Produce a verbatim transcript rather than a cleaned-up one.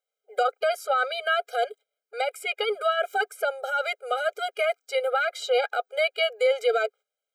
doctor Swaminathan Mexican ड्वार्फक संभावित महत्व के चिन्हबाक श्रेय अपने के देल जेबाक